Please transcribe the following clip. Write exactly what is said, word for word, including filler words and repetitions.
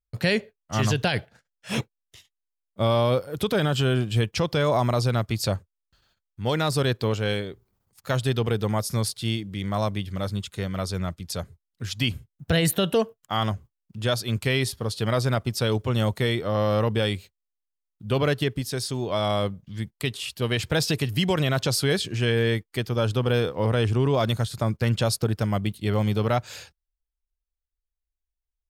OK? Čiže ano. Tak. Uh, toto je ináč, že, že čoteo a mrazená pizza. Môj názor je to, že v každej dobrej domácnosti by mala byť v mrazničke mrazená pizza. Vždy. Pre istotu? Áno. Just in case. Proste mrazená pizza je úplne OK. Uh, robia ich dobre, tie pizze sú a keď to vieš presne, keď výborne načasuješ, že keď to dáš dobre, ohreješ rúru a necháš to tam ten čas, ktorý tam má byť, je veľmi dobrá.